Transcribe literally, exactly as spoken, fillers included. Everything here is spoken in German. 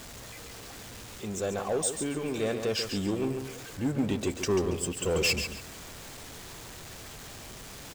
In seiner Ausbildung lernt der Spion, Lügendetektoren zu täuschen.